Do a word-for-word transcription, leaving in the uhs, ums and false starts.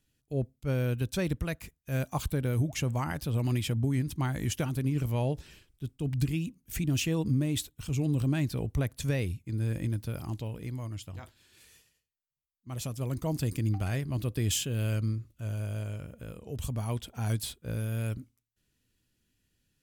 op uh, de tweede plek uh, achter de Hoekse Waard. Dat is allemaal niet zo boeiend. Maar u staat in ieder geval de top drie financieel meest gezonde gemeenten op plek twee in, de, in het uh, aantal inwoners dan. Ja. Maar er staat wel een kanttekening bij. Want dat is uh, uh, opgebouwd uit... Uh,